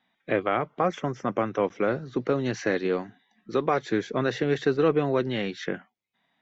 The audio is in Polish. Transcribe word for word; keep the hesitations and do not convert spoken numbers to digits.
Ewa, patrząc na pantofle, zupełnie serio. Zobaczysz, one się jeszcze zrobią ładniejsze.